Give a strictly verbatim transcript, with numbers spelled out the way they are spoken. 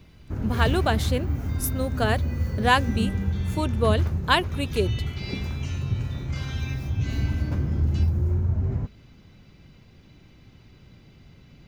ভালোবাসেন snooker, rugby, football আর cricket.